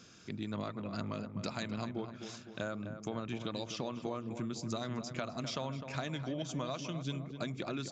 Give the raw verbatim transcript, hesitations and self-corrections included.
gegen die Dänemark und dann einmal daheim in Hamburg, ähm, wo wir natürlich darauf schauen wollen. Und wir müssen sagen, wenn wir uns die Karte anschauen, keine großen Überraschungen, sind irgendwie alles